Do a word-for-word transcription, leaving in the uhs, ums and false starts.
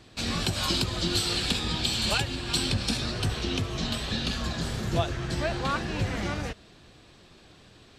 What? What? Quit walking in front of me.